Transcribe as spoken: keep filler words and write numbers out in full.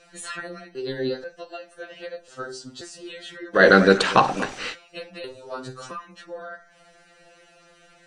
is highlight the area that the light's going to hit at first, which is usually right on the top. And then you want to climb toward